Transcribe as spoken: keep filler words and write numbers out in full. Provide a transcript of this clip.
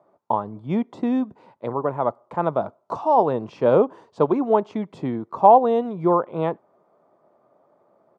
on YouTube, and we're going to have a kind of a call-in show. So we want you to call in your an-